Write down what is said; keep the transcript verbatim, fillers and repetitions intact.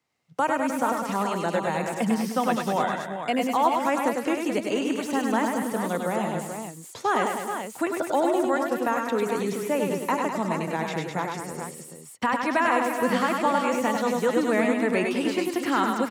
buttery soft Italian leather bags, and so much more. And it's all priced at fifty to eighty percent less than similar brands. Plus, Quince only works with factories that use safe, ethical manufacturing practices. Pack your bags with high-quality essentials you'll be wearing for vacations to come with